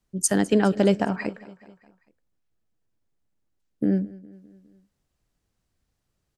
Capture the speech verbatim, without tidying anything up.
من سنتين او ثلاثة او حاجة. مم.